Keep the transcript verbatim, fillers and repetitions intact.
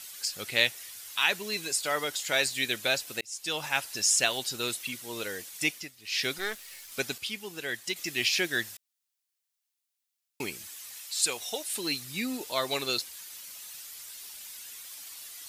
okay? I believe that Starbucks tries to do their best, but they still have to sell to those people that are addicted to sugar. But the people that are addicted to sugar, so hopefully you are one of those